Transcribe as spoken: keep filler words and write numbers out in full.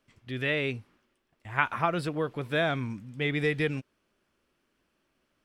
do they, how, how does it work with them? Maybe they didn't